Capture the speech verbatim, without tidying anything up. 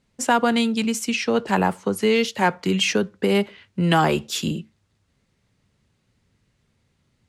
زبان انگلیسی شد، تلفظش تبدیل شد به نایکی.